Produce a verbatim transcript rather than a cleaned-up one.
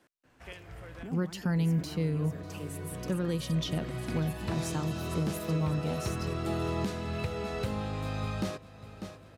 returning to the relationship with ourselves is the longest.